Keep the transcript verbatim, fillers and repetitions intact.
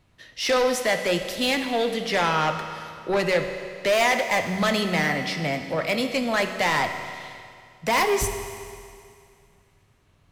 shows that they can't hold a job or they're bad at money management or anything like that, that is